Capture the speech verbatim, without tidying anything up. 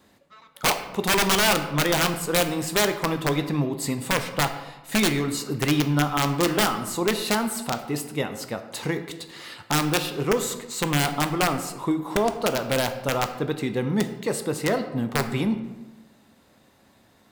På tal om alarm, Mariehamns räddningsverk har nu tagit emot sin första fyrhjulsdrivna ambulans och det känns faktiskt ganska tryggt. Anders Rusk som är ambulanssjukskötare berättar att det betyder mycket speciellt nu på vintern.